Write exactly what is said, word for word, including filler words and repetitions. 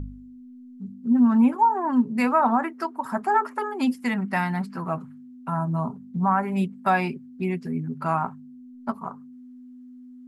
でも日本では割とこう働くために生きてるみたいな人が、あの、周りにいっぱいいるというか、なんか